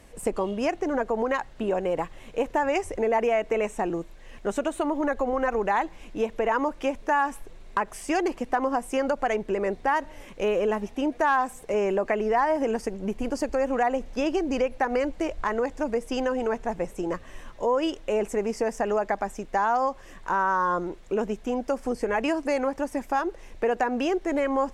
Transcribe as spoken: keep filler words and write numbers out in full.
se convierte en una comuna pionera, esta vez en el área de telesalud. Nosotros somos una comuna rural y esperamos que estas acciones que estamos haciendo para implementar eh, en las distintas eh, localidades de los distintos sectores rurales lleguen directamente a nuestros vecinos y nuestras vecinas. Hoy el Servicio de Salud ha capacitado a um, los distintos funcionarios de nuestro CEFAM, pero también tenemos